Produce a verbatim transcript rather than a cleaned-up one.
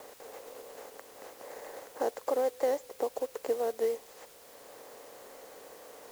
открой тест покупки воды